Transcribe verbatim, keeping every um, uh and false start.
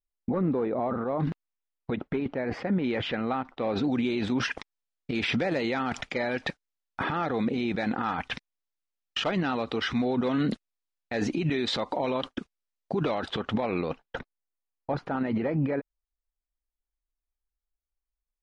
Gondolj arra, hogy Péter személyesen látta az Úr Jézust, és vele járt kelt három éven át. Sajnálatos módon ez időszak alatt kudarcot vallott. Aztán egy reggel